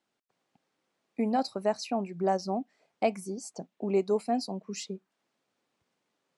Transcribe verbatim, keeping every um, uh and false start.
Une autre version du blason existe où les dauphins sont couchés.